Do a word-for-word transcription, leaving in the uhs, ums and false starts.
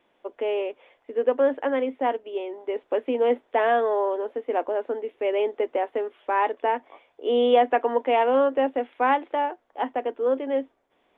Porque si tú te pones a analizar bien, después si no están o no sé si las cosas son diferentes, te hacen falta y hasta como que algo no te hace falta hasta que tú no tienes